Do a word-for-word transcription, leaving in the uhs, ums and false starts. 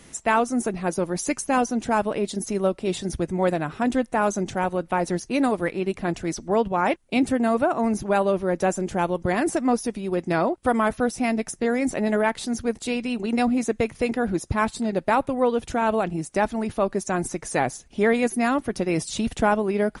thousands and has over six thousand travel agency locations with more than one hundred thousand travel advisors in over eighty countries worldwide. Internova owns well over a dozen travel brands that most of you would know. From our firsthand experience and interactions with J D, we know he's a big thinker who's passionate about the world of travel, and he's definitely focused on success. Here he is now for today's Chief Travel Leader